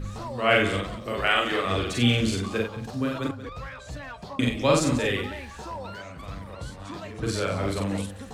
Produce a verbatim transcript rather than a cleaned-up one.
riders around you on other teams, and that when, when it wasn't a, oh my God, I'm finally crossing the line. It was, uh, I was almost